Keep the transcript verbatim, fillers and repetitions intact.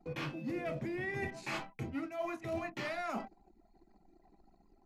Yeah, bitch! You know it's going down!